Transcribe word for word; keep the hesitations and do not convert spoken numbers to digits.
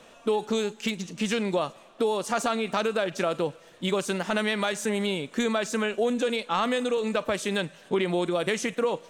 또 그 기준과 또 사상이 다르다 할지라도 이것은 하나님의 말씀이니 그 말씀을 온전히 아멘으로 응답할 수 있는 우리 모두가 될 수 있도록